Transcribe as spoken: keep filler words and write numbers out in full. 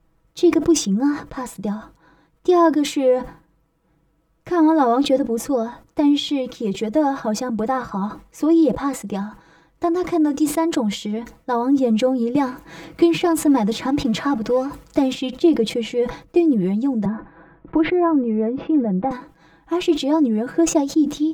这个不行啊 ，pass 掉。第二个是，看完老王觉得不错，但是也觉得好像不大好，所以也 pass 掉。当他看到第三种时，老王眼中一亮，跟上次买的产品差不多，但是这个却是对女人用的，不是让女人性冷淡，而是只要女人喝下一滴，